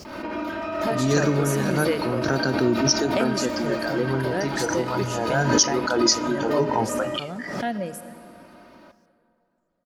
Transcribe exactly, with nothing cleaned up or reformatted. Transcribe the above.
Bihurguneak kontratatu dituzte Frantziatik eta Alemaniatik Errumaniara deslokalizatutako konpainiek.